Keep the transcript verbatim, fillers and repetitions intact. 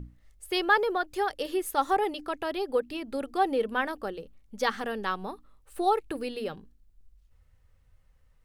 ସେମାନେ ମଧ୍ୟ ଏହି ସହର ନିକଟରେ ଗୋଟିଏ ଦୁର୍ଗ ନିର୍ମାଣ କଲେ, ଯାହାର ନାମ ଫୋର୍ଟ ୱିଲିୟମ୍ ।